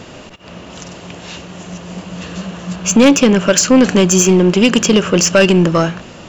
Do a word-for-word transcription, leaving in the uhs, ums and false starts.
снятие на форсунок на дизельном двигателе фольксваген два